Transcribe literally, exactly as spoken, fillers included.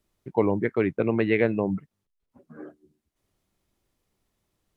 Colombia, que ahorita no me llega el nombre.